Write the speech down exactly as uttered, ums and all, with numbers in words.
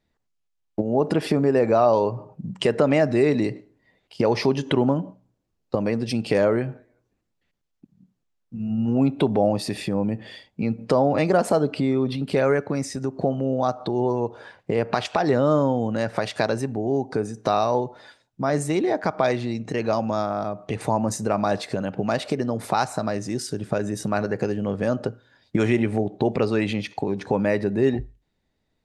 Um outro filme legal, que é, também é dele, que é o Show de Truman, também do Jim Carrey. Muito bom esse filme. Então, é engraçado que o Jim Carrey é conhecido como um ator é, paspalhão, né? Faz caras e bocas e tal. Mas ele é capaz de entregar uma performance dramática, né? Por mais que ele não faça mais isso, ele fazia isso mais na década de noventa, e hoje ele voltou para as origens de co- de comédia dele.